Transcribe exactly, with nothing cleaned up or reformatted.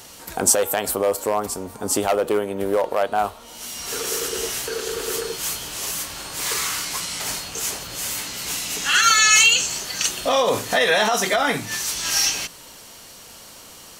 and say thanks for those drawings and, and see how they're doing in New York right now. Hi! Oh, hey there, how's it going?